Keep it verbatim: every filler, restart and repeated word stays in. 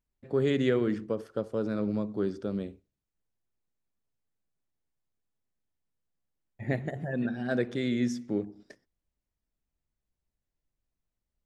Correria hoje pra ficar fazendo alguma coisa também. É nada, que isso, pô.